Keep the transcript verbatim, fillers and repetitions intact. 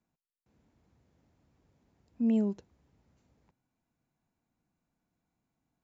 милд